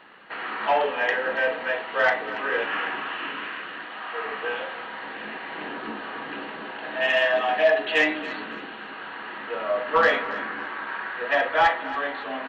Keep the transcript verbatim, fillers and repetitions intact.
Alternator had to make crack the grid a little bit. And I had to change the brake. It had vacuum brakes on